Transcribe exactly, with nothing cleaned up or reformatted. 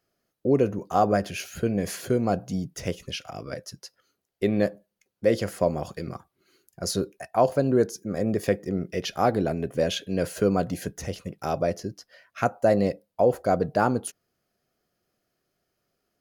oder du arbeitest für eine Firma, die technisch arbeitet. In welcher Form auch immer. Also auch wenn du jetzt im Endeffekt im H R gelandet wärst, in der Firma, die für Technik arbeitet, hat deine Aufgabe damit zu